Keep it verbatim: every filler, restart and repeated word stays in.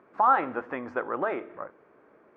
find the things that relate. Right.